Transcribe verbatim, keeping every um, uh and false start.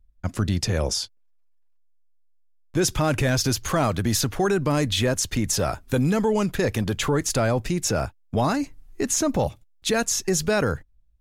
for details. This podcast is proud to be supported by Jets Pizza, the number one pick in Detroit-style pizza. Why? It's simple. Jets is better.